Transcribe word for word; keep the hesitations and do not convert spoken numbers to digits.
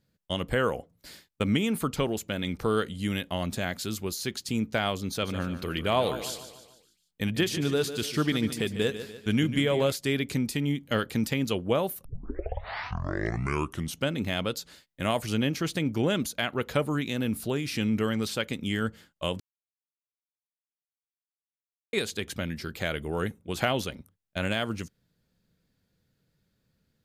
on apparel. The mean for total spending per unit on taxes was sixteen thousand seven hundred thirty dollars. In addition to this distributing tidbit, the new B L S data continue, or contains a wealth on American spending habits and offers an interesting glimpse at recovery in inflation during the second year of the highest expenditure category was housing, at an average of